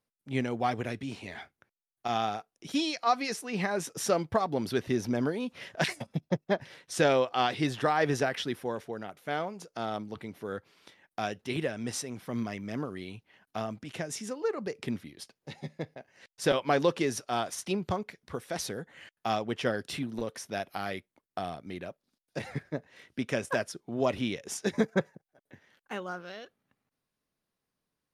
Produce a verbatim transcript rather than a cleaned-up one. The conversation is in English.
you know, why would I be here? Uh, he obviously has some problems with his memory. So uh, his drive is actually four oh four not found. Um, looking for uh, data missing from my memory um, because he's a little bit confused. So my look is uh, Steampunk Professor, uh, which are two looks that I uh, made up because that's what he is. I love it.